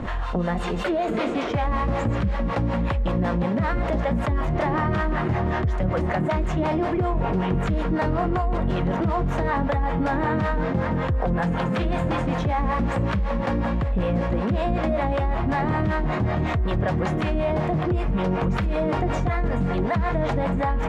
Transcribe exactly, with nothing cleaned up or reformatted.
У нас есть здесь и сейчас, и нам не надо ждать завтра, чтобы сказать я люблю, улететь на луну и вернуться обратно. У нас есть здесь и сейчас, и это невероятно. Не пропусти этот миг, не упусти этот шанс, не надо ждать завтра.